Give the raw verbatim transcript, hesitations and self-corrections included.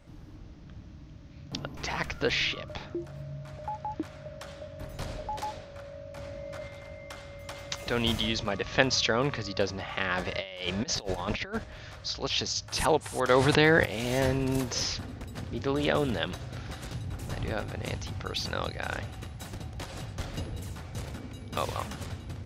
Attack the ship. Don't need to use my defense drone because he doesn't have a missile launcher. So let's just teleport over there and immediately own them. I do have an anti-personnel guy. Oh well.